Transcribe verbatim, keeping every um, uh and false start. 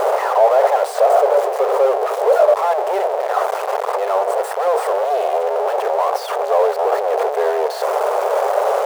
all that kind of stuff that I put the upon getting there. You know, the thrill for me in the winter months was always looking at the various